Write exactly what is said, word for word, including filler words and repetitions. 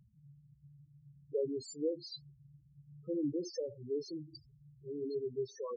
So you switch, put in this calculation, and you need to discharge.